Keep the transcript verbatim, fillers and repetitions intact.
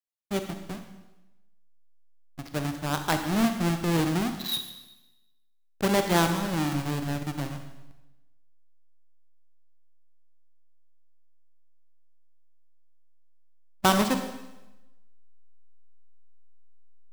Excellenza, allí en punto de luz, una llama en la vida. Vamos a